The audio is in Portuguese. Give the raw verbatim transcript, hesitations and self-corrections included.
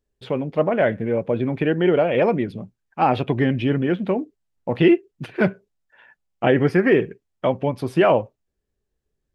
pessoa não trabalhar, entendeu? Ela pode não querer melhorar ela mesma. Ah, já tô ganhando dinheiro mesmo, então, ok? Aí você vê, é um ponto social.